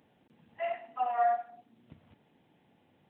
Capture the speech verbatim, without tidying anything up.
X bar